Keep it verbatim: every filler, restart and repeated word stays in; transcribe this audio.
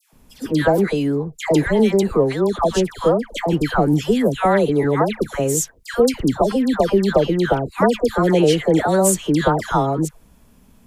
Invite you and turn it into a real public book and become the authority in your marketplace, go to w w w dot market domination l l c dot com.